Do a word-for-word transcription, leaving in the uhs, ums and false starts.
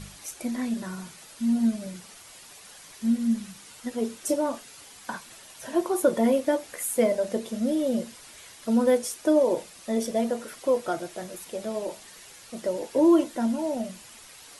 してないな。うんうんなんか一番あそれこそ大学生の時に友達と、私大学福岡だったんですけど、えっと大分の